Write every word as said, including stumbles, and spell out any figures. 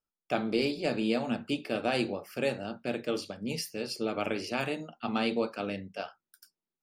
També hi havia una pica d'aigua freda perquè els banyistes la barrejaren amb aigua calenta.